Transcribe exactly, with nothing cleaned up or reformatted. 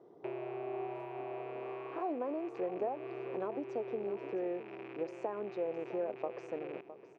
Hi, my name's Linda, and I'll be taking you through your sound journey here at Vox Cinema.